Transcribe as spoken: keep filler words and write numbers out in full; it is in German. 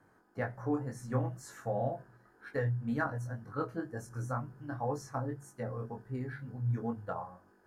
Der Kohäsionsfonds stellt mehr als ein Drittel des gesamten Haushalts der Europäischen Union dar.